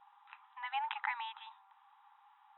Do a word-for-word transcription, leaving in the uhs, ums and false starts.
Новинки комедий.